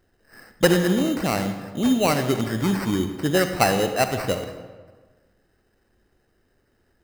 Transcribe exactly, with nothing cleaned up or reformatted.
But in the meantime, we wanted to introduce you to their pilot episode.